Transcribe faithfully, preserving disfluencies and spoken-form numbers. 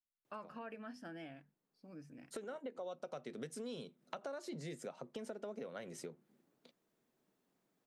あ、変わりましたね。そうですね。それなんで変わったかっていうと、別に新しい事実が発見されたわけではないんですよ。